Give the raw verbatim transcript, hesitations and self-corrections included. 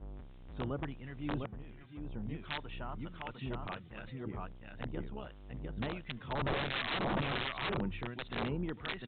Celebrity interviews, Celebrity interviews or news. You call the shots. You call the shots. Podcast. Your podcast. And guess what? And guess now what? You can call the auto insurance to name your price.